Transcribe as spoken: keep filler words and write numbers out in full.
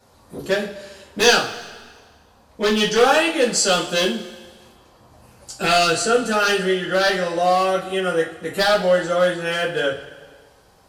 Okay? Now, when you're dragging something, uh, sometimes when you're dragging a log, you know, the, the cowboys always had to